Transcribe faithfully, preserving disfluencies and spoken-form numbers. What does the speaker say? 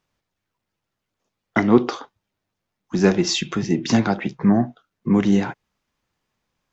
Un autre: Vous avez supposé bien gratuitement Molière